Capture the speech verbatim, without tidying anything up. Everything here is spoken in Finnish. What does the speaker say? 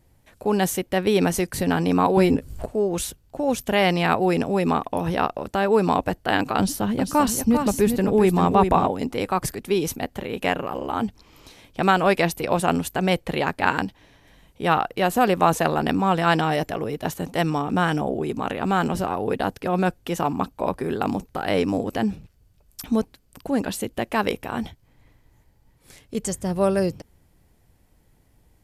Kunnes sitten viime syksynä niin mä uin kuusi, kuusi treeniä uin uimaohja, tai uimaopettajan kanssa. Ja kas, ja nyt kas, mä pystyn nyt uimaan vapaa-uintia kaksikymmentäviisi metriä kerrallaan. Ja mä en oikeasti osannut sitä metriäkään. Ja, ja se oli vaan sellainen, mä olin aina ajatellut itsestä, että en mä, mä en ole uimari ja mä en osaa uida. Että joo, mökkisammakkoa kyllä, mutta ei muuten. Mutta kuinka sitten kävikään? Itsestähän voi löytää